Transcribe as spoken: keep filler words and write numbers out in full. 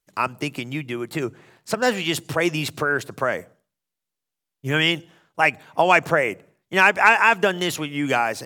I'm thinking you do it too. Sometimes we just pray these prayers to pray. You know what I mean? Like, oh, I prayed. You know, I've, I've done this with you guys.